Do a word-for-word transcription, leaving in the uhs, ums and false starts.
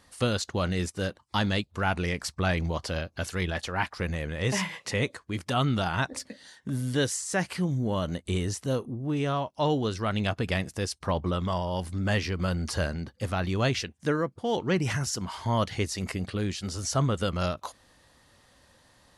First one is that I make Bradley explain what a, a three-letter acronym is. Tick, we've done that. The second one is that we are always running up against this problem of measurement and evaluation. The report really has some hard-hitting conclusions, and some of them are